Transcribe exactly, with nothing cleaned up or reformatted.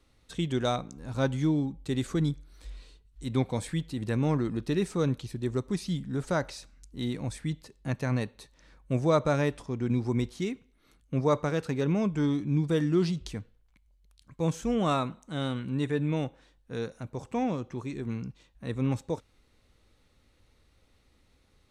de la radiotéléphonie. Et donc ensuite, évidemment, le, le téléphone qui se développe aussi, le fax, et ensuite Internet. On voit apparaître de nouveaux métiers, on voit apparaître également de nouvelles logiques. Pensons à un événement euh, important, euh, un événement sportif.